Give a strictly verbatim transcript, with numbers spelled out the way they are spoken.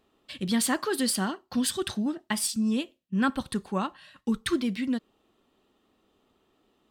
Eh bien, c'est à cause de ça qu'on se retrouve à signer n'importe quoi au tout début de notre